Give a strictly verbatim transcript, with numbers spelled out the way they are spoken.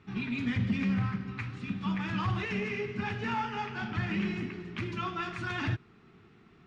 Y ni me quiera, si tú me lo diste, yo no te pedí y no me sé.